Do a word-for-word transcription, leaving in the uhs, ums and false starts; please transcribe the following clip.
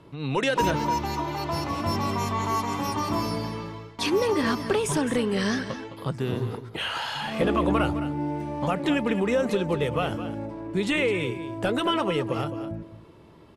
முடியாதுங்க. என்னங்க அப்படியே சொல்றீங்க? அது என்னப்பா குமரா, பட்டுன்னு இப்படி முடியாதுன்னு சொல்லி போட்டேப்பா. விஜய் தங்கமான பையப்பா.